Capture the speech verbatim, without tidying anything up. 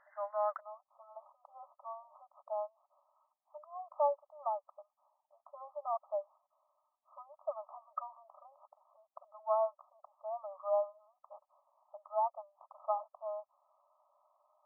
so log notes and listen to their stories each day. And really try to be like them, each original place. For each of us has a golden fleece to seek and the wild sea to sail over out in Egypt, and dragons to fight her.